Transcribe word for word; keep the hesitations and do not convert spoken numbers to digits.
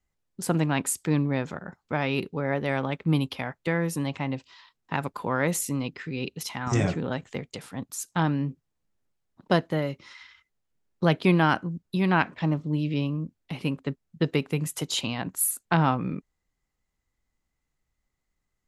something like Spoon River, right? Where they're like mini characters and they kind of have a chorus and they create the town yeah. through like their difference. Um, but the, like, you're not, you're not kind of leaving, I think, the, the big things to chance. Um,